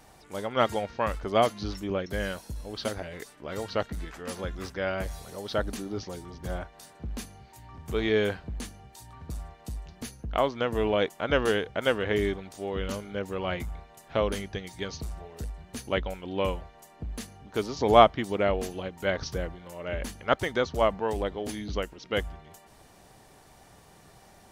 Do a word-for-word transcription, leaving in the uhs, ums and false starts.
Like, I'm not going front, because I'll just be like, damn, I wish I had, like, I wish I could get girls like this guy. Like, I wish I could do this like this guy. But yeah, I was never like, I never, I never hated him for it. I never like held anything against him for it, like on the low, because there's a lot of people that will like backstab you and all that. And I think that's why bro like always like respected me.